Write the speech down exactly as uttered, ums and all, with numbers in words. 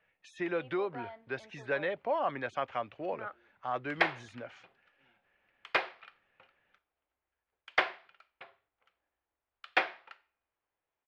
C'est le double de ce qui se donnait, pas en mille neuf cent trente-trois, là, en deux mille dix-neuf.